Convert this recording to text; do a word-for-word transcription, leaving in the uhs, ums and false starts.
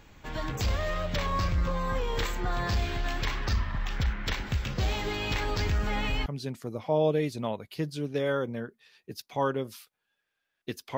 Comes in for the holidays and all the kids are there, and they're it's part of it's part